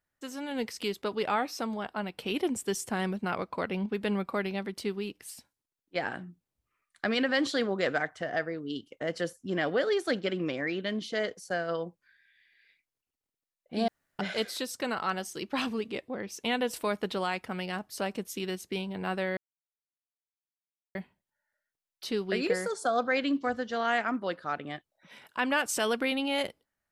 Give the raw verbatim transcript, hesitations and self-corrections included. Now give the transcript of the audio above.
This isn't an excuse, but we are somewhat on a cadence this time with not recording. We've been recording every two weeks. Yeah. I mean, eventually we'll get back to every week. It just, you know, Whitley's like getting married and shit. So and it's just going to honestly probably get worse. And it's fourth of July coming up. So I could see this being another two weeks. Are you still celebrating fourth of July? I'm boycotting it. I'm not celebrating it.